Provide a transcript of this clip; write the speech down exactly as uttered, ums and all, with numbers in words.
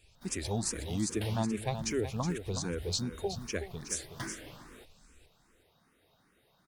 It is also used in the manufacture of life preservers and cork jackets.